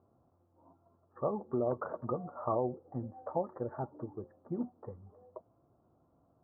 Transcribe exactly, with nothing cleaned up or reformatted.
Roadblock, gung-ho, and Stalker have to rescue them.